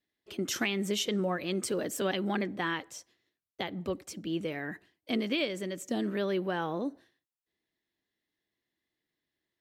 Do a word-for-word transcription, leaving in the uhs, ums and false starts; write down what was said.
can transition more into it. So I wanted that that book to be there. And it is, and it's done really well.